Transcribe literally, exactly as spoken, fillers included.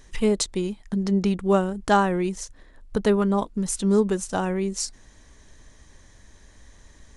appeared to be, and indeed were, diaries, but they were not Mister Milburgh's diaries.